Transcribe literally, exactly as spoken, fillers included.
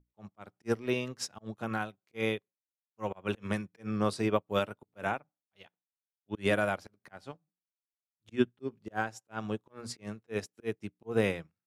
compartir links a un canal que probablemente no se iba a poder recuperar, vaya, pudiera darse el caso. YouTube ya está muy consciente de este tipo de,